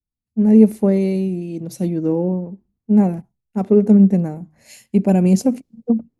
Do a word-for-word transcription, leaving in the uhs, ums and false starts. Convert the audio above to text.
Nadie fue y nos ayudó, nada, absolutamente nada. Y para mí eso fue